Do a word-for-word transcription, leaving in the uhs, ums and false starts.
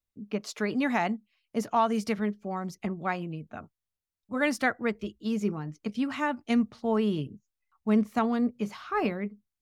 get straight in your head is all these different forms and why you need them. We're going to start with the easy ones. If you have employees, when someone is hired,